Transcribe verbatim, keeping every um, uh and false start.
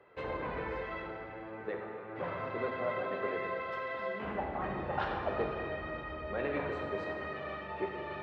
देखो तुम्हें थोड़ा मैनिपुलेट करना। अब देखो मैंने भी किसी के साथ की थी